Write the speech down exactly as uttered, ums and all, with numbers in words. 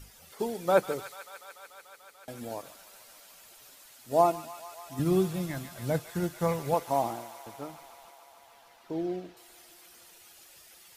two methods in water. One, using an electrical water heater to